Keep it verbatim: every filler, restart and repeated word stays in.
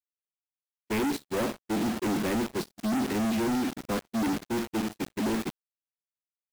James Watt didn't invent the steam engine, but he improved its utility.